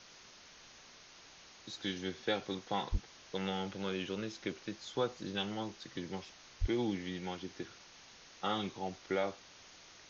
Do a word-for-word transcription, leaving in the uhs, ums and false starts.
ce que je vais faire pendant, pendant, pendant les journées, c'est que peut-être soit, généralement, c'est que je mange peu ou je vais manger peut-être un grand plat